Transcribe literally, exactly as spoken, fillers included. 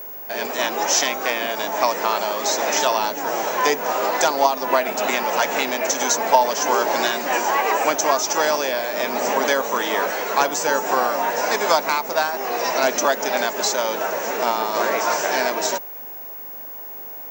And, and Shankin and Pelicanos and Michelle Ashford. They'd done a lot of the writing to begin with. I came in to do some polish work and then went to Australia and were there for a year. I was there for maybe about half of that, and I directed an episode. Um, and it was